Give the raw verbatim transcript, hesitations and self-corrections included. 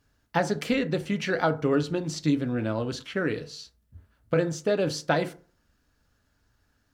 As a kid, the future outdoorsman Steven Rinella was curious, but instead of stifling